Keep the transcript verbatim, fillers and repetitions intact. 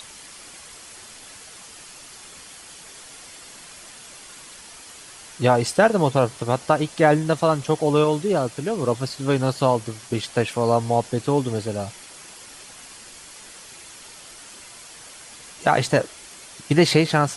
Ya isterdim o tarafta. Hatta ilk geldiğinde falan çok olay oldu ya, hatırlıyor musun? Rafa Silva'yı nasıl aldı Beşiktaş falan muhabbeti oldu mesela. Ya işte bir de şey şansı